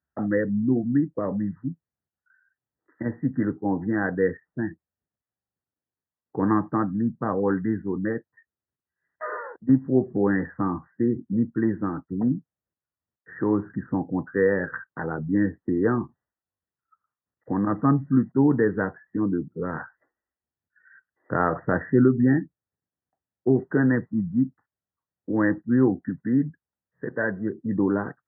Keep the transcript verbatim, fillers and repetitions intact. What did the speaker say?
même nommé parmi vous, ainsi qu'il convient à des saints, qu'on entende ni paroles déshonnêtes, ni propos insensés, ni plaisanteries, choses qui sont contraires à la bienséance, qu'on entende plutôt des actions de grâce. Car sachez-le bien, aucun impudique ou impur ou cupide, c'est-à-dire idolâtre,